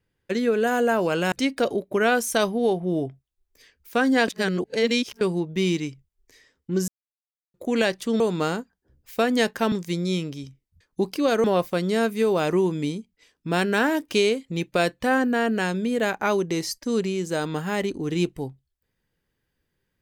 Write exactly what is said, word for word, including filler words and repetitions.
waliolala wala. Katika ukurasa huo huo, fanya kanu elichohubiri. Kula chuma, fanya kamvi nyingi. Ukiwa Roma wafanyavyo Warumi, maana yake ni patana na mila au desturi za mahali ulipo.